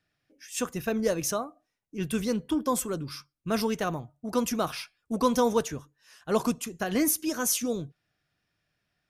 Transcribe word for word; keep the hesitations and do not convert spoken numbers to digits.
je suis sûr que tu es familier avec ça, ils te viennent tout le temps sous la douche, majoritairement, ou quand tu marches, ou quand tu es en voiture. Alors que tu as l'inspiration